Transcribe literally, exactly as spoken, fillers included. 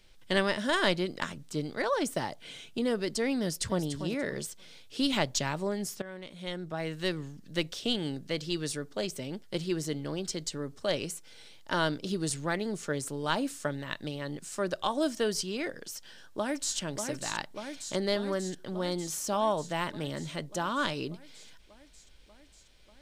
And I went, huh, I didn't I didn't realize that. You know, but during those twenty years, he had javelins thrown at him by the the king that he was replacing, that he was anointed to replace. Um, he was running for his life from that man for the, all of those years, large chunks large, of that. Large, and then large, when, large, when Saul, large, that man, had large, died, large,